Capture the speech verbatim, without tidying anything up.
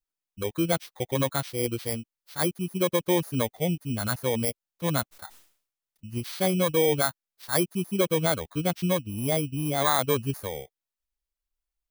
ろくがつここのか西武戦、才木浩人投手の今季なな勝目となった。実際の動画、才木浩人がろくがつの ディーアイディー アワード受賞。